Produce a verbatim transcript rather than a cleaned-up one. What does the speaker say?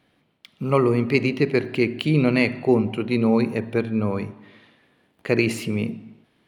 Non lo impedite perché chi non è contro di noi è per noi. Carissimi,